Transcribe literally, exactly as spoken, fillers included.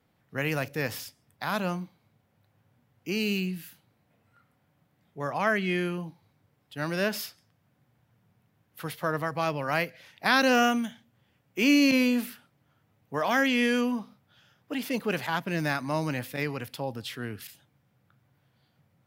Ready? Like this. Adam, Eve, where are you? Do you remember this? First part of our Bible, right? Adam, Eve, where are you? What do you think would have happened in that moment if they would have told the truth?